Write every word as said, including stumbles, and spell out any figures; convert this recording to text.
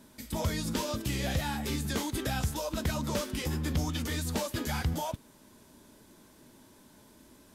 Твой из глотки, а я издеру тебя словно колготки. Ты будешь бесхвостым, как моп.